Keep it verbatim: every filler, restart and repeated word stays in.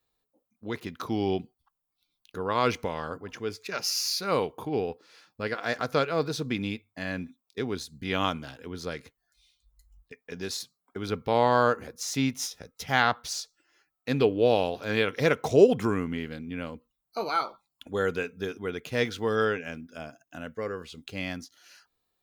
wicked cool garage bar, which was just so cool. Like I, I thought, oh, this will be neat. And it was beyond that. It was like this, it was a bar, had seats, had taps in the wall, and it had, it had a cold room even, you know. Oh, wow. Where the, the where the kegs were, and uh, and I brought over some cans.